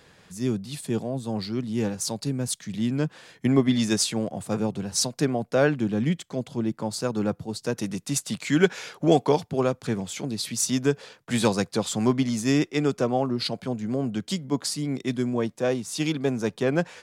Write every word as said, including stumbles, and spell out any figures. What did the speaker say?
aux différents enjeux liés à la santé masculine. Une mobilisation en faveur de la santé mentale, de la lutte contre les cancers de la prostate et des testicules, ou encore pour la prévention des suicides. Plusieurs acteurs sont mobilisés, et notamment le champion du monde de kickboxing et de Muay Thai, Cyril Benzaken,